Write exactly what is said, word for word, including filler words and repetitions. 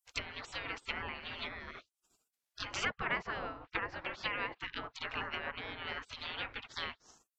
que no sobresalen ni nada. Y entonces por eso, por eso prefiero estas otras, las de banana, las de ciruela, porque